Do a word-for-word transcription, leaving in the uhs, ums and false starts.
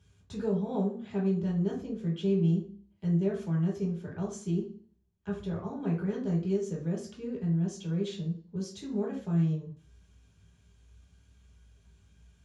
To go home, having done nothing for Jamie, and therefore nothing for Elsie, after all my grand ideas of rescue and restoration, was too mortifying.